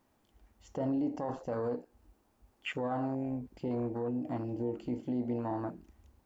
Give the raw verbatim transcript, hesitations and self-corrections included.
Stanley Toft Stewart Chuan Keng Boon and Zulkifli Bin Mohamed